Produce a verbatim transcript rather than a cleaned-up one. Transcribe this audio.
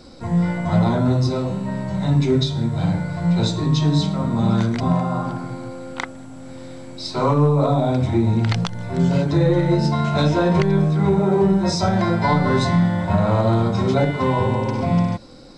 My line runs out and jerks me back just inches from my mark. So I dream through the days as I drift through the silent waters of let go.